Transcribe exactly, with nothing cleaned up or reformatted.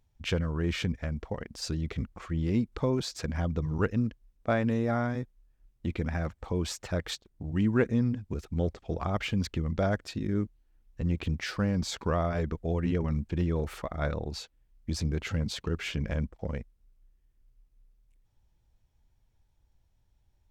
generation endpoints. So you can create posts and have them written by an A I. You can have post text rewritten with multiple options given back to you. And you can transcribe audio and video files using the transcription endpoint.